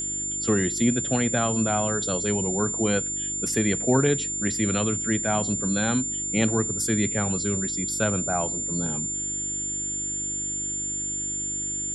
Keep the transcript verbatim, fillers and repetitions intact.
So we received the twenty thousand dollars. I was able to work with the city of Portage, receive another three thousand dollars from them, and work with the city of Kalamazoo and receive seven thousand dollars from them.